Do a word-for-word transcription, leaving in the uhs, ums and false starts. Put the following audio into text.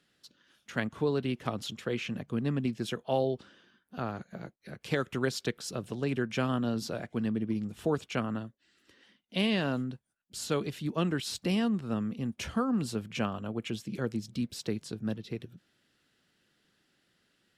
tranquility, concentration, equanimity. These are all uh, uh, characteristics of the later jhanas, uh, equanimity being the fourth jhana. And so if you understand them in terms of jhana, which is the are these deep states of meditative